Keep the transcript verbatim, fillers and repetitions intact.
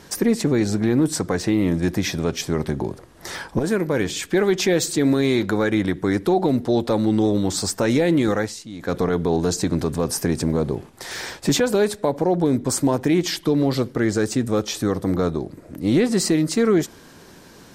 С третьего и заглянуть с опасением в две тысячи двадцать четвёртый год. Владимир Борисович, в первой части мы говорили по итогам, по тому новому состоянию России, которое было достигнуто в двадцать третьем году. Сейчас давайте попробуем посмотреть, что может произойти в двадцать четвёртом году. И я здесь ориентируюсь